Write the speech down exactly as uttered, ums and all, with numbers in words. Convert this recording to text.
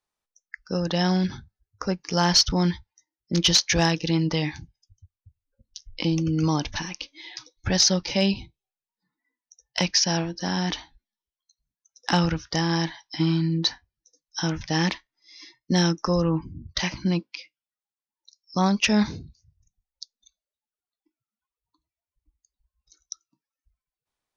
Go down, click the last one, and just drag it in there in Modpack. Press OK, X out of that, out of that, and out of that. Now go to Technic Launcher,